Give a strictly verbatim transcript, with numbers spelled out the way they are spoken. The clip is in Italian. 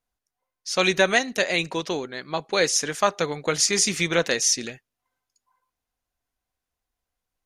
Solitamente è in cotone, ma può essere fatta con qualsiasi fibra tessile.